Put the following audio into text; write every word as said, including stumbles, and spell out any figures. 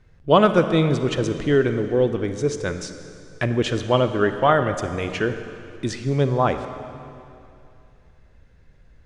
One of the things which has appeared in the world of existence, and which is one of the requirements of nature, is human life.